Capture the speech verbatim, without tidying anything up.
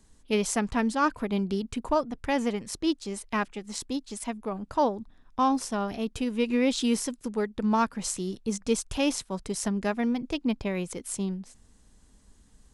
It is sometimes awkward indeed to quote the President's speeches after the speeches have grown cold. Also, a too vigorous use of the word democracy is distasteful to some government dignitaries, it seems.